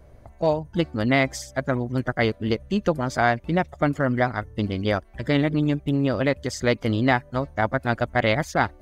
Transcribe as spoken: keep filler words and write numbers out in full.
O click mo next at mapupunta kayo ulit dito kung saan pinapa-confirm lang ang pin ninyo. Lagay lang ninyo pin nyo ulit just like kanina, no? Dapat magkaparehas pa.